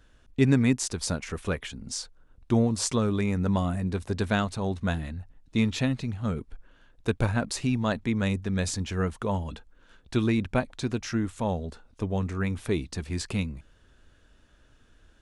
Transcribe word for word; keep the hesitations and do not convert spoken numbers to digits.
In the midst of such reflections, dawned slowly in the mind of the devout old man the enchanting hope that perhaps he might be made the messenger of God, to lead back to the true fold the wandering feet of his King.